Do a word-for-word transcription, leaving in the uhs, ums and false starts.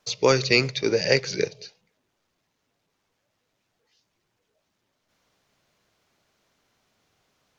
was pointing to the exit.